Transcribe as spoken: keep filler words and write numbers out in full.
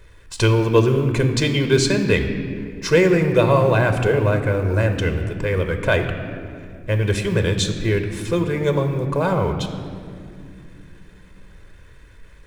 Still the balloon continued ascending, trailing the hull after like a lantern at the tail of a kite, and in a few minutes appeared floating among the clouds.